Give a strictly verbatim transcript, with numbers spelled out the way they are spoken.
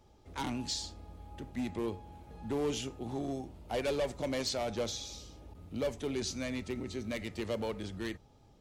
angst to people. Those who either love commerce or just love to listen to anything which is negative about this great